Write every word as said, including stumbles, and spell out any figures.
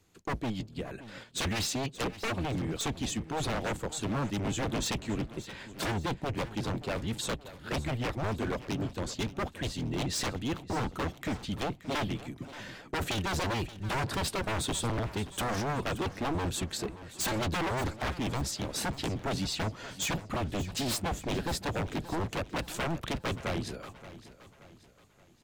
au pays de Galles. Celui-ci est hors les murs, ce qui suppose un renforcement des mesures de sécurité. trente détenus de la prison de Cardiff sortent régulièrement de leur pénitencier pour cuisiner, servir ou encore cultiver les légumes. Au fil des années, d'autres restaurants se sont montés toujours avec le même succès. Celui de Londres arrive ainsi en septième position sur plus de dix-neuf mille restaurants que compte la plateforme TripAdvisor.